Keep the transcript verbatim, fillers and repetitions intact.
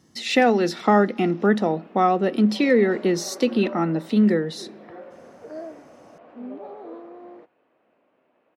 The shell is hard and brittle, while the interior is sticky on the fingers.